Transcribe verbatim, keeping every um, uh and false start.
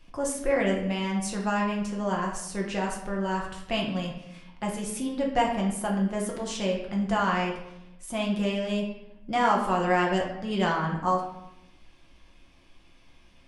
Close-spirited man surviving to the last, Sir Jasper laughed faintly as he seemed to beckon some invisible shape, and died, saying gaily, "Now, Father Abbot, lead on. I'll